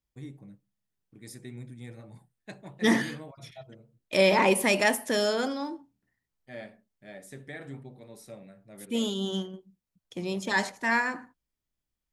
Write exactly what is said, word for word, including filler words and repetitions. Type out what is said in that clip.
rico, né? Porque você tem muito dinheiro na mão. Mas o dinheiro não vale nada, né? É, aí sai gastando. É, é, você perde um pouco a noção, né? Na verdade. Sim. Que a gente acha que tá.